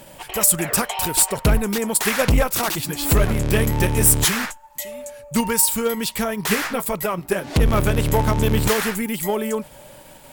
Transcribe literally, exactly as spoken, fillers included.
dass du den Takt triffst. Doch deine Memos, Digga, die ertrag ich nicht. Freddy denkt, der ist G. Du bist für mich kein Gegner, verdammt, denn immer wenn ich Bock hab, nehm ich Leute wie dich, Wolli und